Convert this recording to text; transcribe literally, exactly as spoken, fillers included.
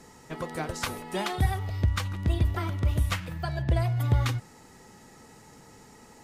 and but gotta say that.